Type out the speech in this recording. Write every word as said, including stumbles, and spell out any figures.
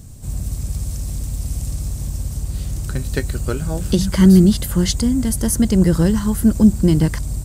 Könnte der Geröllhaufen... Ich kann mir nicht vorstellen, dass das mit dem Geröllhaufen unten in der... K